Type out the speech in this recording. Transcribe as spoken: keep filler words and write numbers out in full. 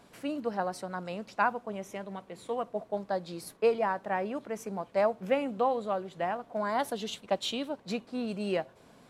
fim do relacionamento, estava conhecendo uma pessoa, por conta disso, ele a atraiu para esse motel, vendou os olhos dela com essa justificativa de que iria